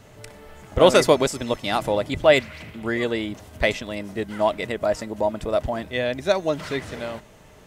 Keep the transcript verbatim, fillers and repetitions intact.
But also, it's what Whistle's been looking out for. Like, he played really patiently and did not get hit by a single bomb until that point. Yeah, and he's at one sixty now.